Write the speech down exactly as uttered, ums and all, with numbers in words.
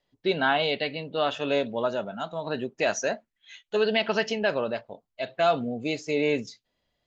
যুক্তি নাই এটা কিন্তু আসলে বলা যাবে না, তোমার কথা যুক্তি আছে। তবে তুমি এক কথা চিন্তা করো, দেখো একটা মুভি সিরিজ